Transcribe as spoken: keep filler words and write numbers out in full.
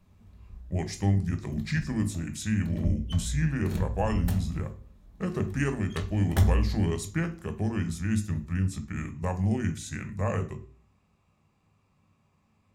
Вот, что он где-то учитывается, и все его усилия пропали не зря. Это первый такой вот большой аспект, который известен, в принципе, давно и всем, да, это